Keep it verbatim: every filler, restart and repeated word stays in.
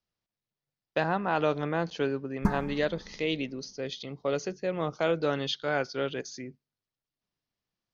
به هم علاقمند شده بودیم، همدیگر رو خیلی دوست داشتیم. خلاصه ترم آخر دانشگاه از راه رسید.